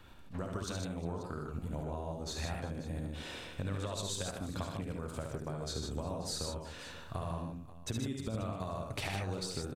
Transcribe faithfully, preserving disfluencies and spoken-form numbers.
representing the worker, you know, while all this happened, and and there was also staff in the company that were affected by this as well. So um, to me, it's been a, a catalyst to,